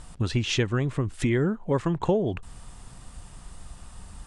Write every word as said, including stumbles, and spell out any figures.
Was he shivering from fear or from cold?